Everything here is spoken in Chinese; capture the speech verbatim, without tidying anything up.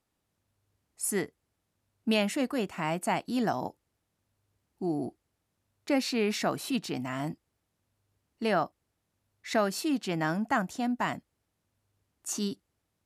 四、免税柜台在一楼。五、这是手续指南。六、手续只能当天办。七、